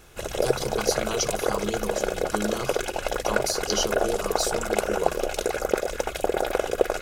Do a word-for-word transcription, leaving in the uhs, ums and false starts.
Quatre personnages enfermés dans une demeure tentent d'échapper à un sombre couloir.